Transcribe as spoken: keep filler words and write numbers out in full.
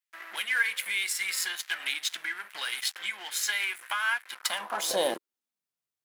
When your H V A C system needs to be replaced, you will save five to ten percent